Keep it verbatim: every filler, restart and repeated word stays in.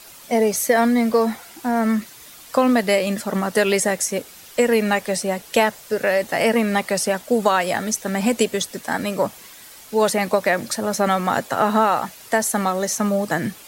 Eli se on niin kuin, ähm, kolme D-informaation lisäksi erinäköisiä käppyröitä, erinäköisiä kuvaajia, mistä me heti pystytään niin kuin vuosien kokemuksella sanomaan, että ahaa, tässä mallissa muuten